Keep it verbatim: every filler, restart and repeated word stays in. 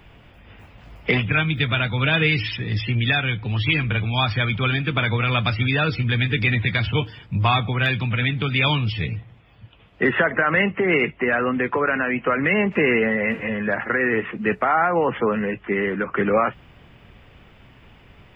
El trámite para cobrar es similar, como siempre, como hace habitualmente para cobrar la pasividad, simplemente que en este caso va a cobrar el complemento el día once. Exactamente, este, a donde cobran habitualmente, en, en las redes de pagos o en este, los que lo hacen.